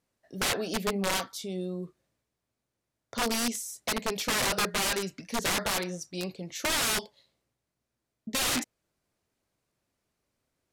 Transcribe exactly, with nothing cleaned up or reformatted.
that we even want to police and control other bodies because our bodies is being controlled,